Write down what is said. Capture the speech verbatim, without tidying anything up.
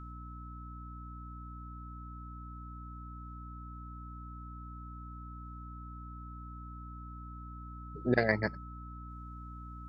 ยังไงฮะ